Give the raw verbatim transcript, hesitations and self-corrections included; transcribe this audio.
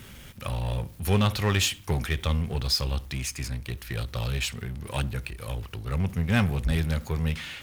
a vonatról, és konkrétan odaszaladt tíz-tizenkét fiatal, és adja ki autogramot. Még nem volt nehéz, mert akkor még